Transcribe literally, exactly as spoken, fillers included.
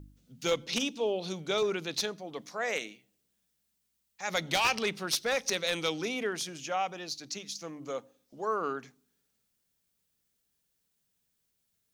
the people who go to the temple to pray have a godly perspective, and the leaders whose job it is to teach them the word